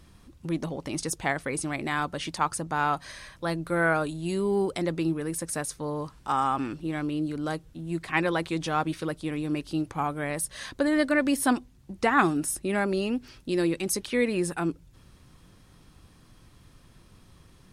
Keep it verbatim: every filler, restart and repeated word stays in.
read the whole thing. It's just paraphrasing right now, but she talks about, like, girl, you end up being really successful. Um, you know what I mean? You like, you kind of like your job. You feel like, you know, you're making progress, but then there are going to be some downs. You know what I mean? You know, your insecurities, um,